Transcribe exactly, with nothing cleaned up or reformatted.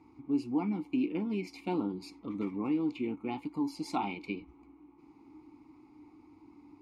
was one of the earliest Fellows of the Royal Geographical Society.